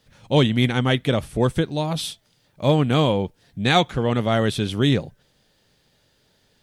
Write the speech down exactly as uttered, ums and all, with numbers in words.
Oh, you mean I might get a forfeit loss? Oh, no. Now coronavirus is real.